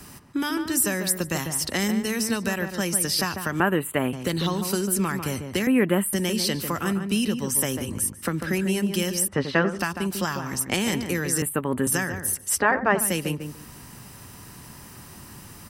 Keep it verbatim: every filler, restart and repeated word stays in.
Mom deserves the best, and there's no better place to shop for Mother's Day than Whole Foods Market. They're your destination for unbeatable savings, from premium gifts to show-stopping flowers and irresistible desserts. Start by saving